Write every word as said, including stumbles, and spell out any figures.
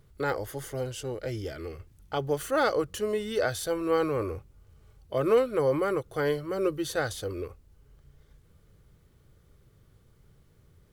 na ɔfoforɔ nso ayi ano. Abɔfra a otumi yi asɛm no ano no, ɔno na wɔma no kwan ma no bisa asɛm no.